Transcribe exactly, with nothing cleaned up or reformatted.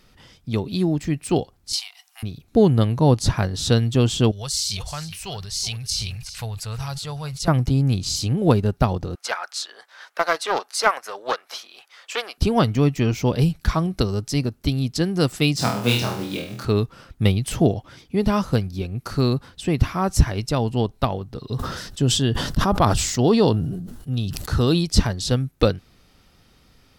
有义务去做，且你不能够产生就是我喜欢做的心情，否则它就会降低你行为的道德价值，大概就有这样子的问题。所以你听完你就会觉得说，诶，康德的这个定义真的非常非常的严苛。没错，因为它很严苛，所以它才叫做道德，就是它把所有你可以产生本